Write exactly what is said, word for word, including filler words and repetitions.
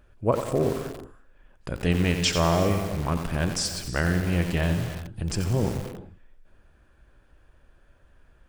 What for? That they may try a month hence to marry me again, and to whom?